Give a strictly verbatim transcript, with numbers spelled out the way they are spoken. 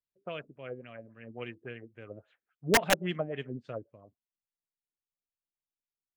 Excited by Unai Emery and what he's doing at Villa. What have you made of him so far?